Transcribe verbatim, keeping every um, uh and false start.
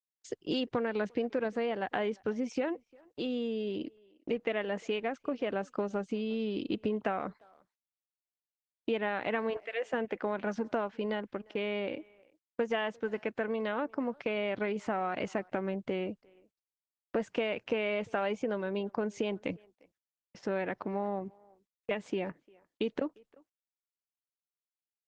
y poner las pinturas ahí a, la- a disposición y literal las ciegas cogía las cosas y, y pintaba. Y era, era muy interesante como el resultado final porque pues ya después de que terminaba como que revisaba exactamente pues qué, qué estaba diciéndome mi inconsciente. Eso era como qué hacía. ¿Y tú?